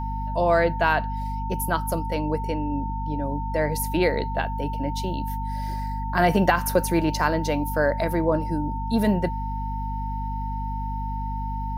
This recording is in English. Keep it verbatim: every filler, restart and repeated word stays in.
or that it's not something within, you know, their sphere that they can achieve. And I think that's what's really challenging for everyone who, even the